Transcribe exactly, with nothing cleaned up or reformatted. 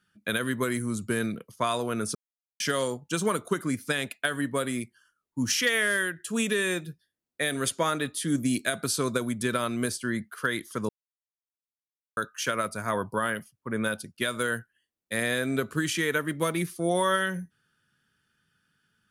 and everybody who's been following and supporting the show. Just want to quickly thank everybody who shared, tweeted, and responded to the episode that we did on Mystery Crate for the work. Shout out to Howard Bryant for putting that together, and appreciate everybody for